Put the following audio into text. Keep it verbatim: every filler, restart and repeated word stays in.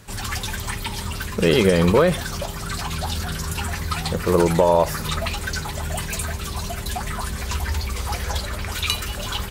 Where you going, boy? Go for a little bath.